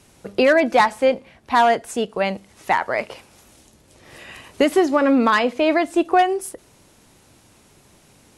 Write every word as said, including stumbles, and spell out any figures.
Iridescent palette sequin fabric. This is one of my favorite sequins.